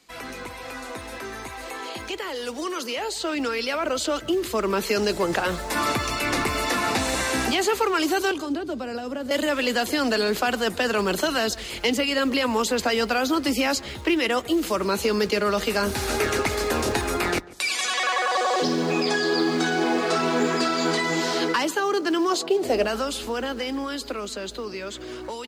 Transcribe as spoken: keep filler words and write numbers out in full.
¿Qué tal? Buenos días, soy Noelia Barroso, información de Cuenca. Ya se ha formalizado el contrato para la obra de rehabilitación del Alfar de Pedro Mercedes. Enseguida ampliamos esta y otras noticias. Primero, información meteorológica. A esta hora tenemos quince grados fuera de nuestros estudios. Hoy